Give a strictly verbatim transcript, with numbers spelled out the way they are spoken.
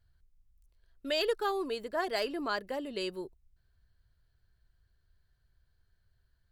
మేలుకావు మీదుగా రైలు మార్గాలు లేవు.